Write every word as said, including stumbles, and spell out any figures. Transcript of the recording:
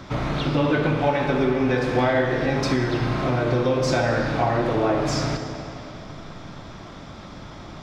The other component of the room that's wired into uh, the load center are the lights.